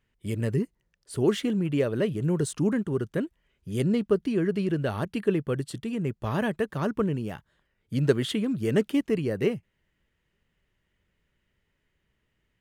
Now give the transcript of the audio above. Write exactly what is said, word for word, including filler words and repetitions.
என்னது, சோஷியல் மீடியாவுல என்னோட ஸ்டூடண்ட் ஒருத்தன் என்னைப் பத்தி எழுதியிருந்த ஆர்டிகிளை படிச்சுட்டு என்னை பாராட்ட கால் பண்ணுனியா? இந்த விஷயம் எனக்கே தெரியாதே!